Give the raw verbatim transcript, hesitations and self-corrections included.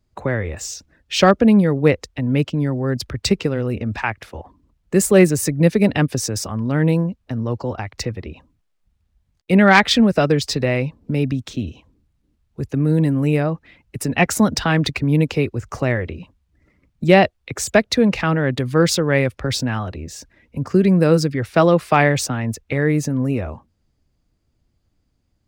Aquarius, sharpening your wit and making your words particularly impactful. This lays a significant emphasis on learning and local activity. Interaction with others today may be key. With the moon in Leo, it's an excellent time to communicate with clarity. Yet, expect to encounter a diverse array of personalities, including those of your fellow fire signs Aries and Leo.